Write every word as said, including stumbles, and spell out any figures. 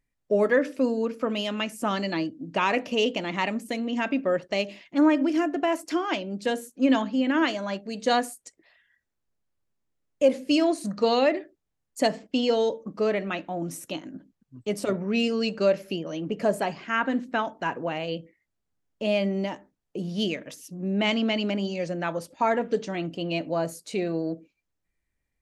ordered food for me and my son, and I got a cake and I had him sing me happy birthday. And like, we had the best time, just, you know, he and I, and like, we just, it feels good to feel good in my own skin. It's a really good feeling because I haven't felt that way in years, many, many, many years. And that was part of the drinking. It was to